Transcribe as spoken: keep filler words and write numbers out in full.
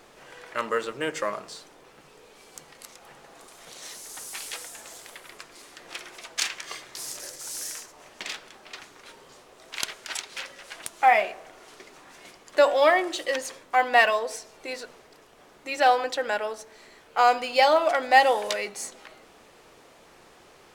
numbers of neutrons. Alright, the orange is are metals. These these elements are metals. Um, the yellow are metalloids.